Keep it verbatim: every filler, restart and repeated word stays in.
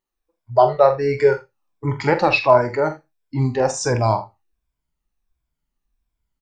Wanderwege und Klettersteige in der Sella.